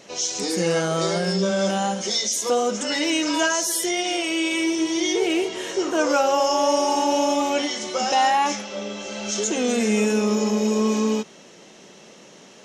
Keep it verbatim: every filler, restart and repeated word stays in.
Still peaceful dreams I see, the road is back to you.